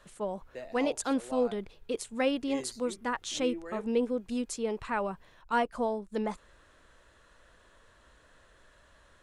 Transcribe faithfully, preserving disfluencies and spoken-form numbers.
For, when it unfolded, its radiance was that shape of mingled beauty and power I call the method.